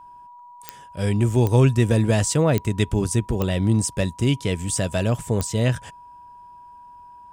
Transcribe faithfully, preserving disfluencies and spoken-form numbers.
Un nouveau rôle d'évaluation a été déposé pour la municipalité qui a vu sa valeur foncière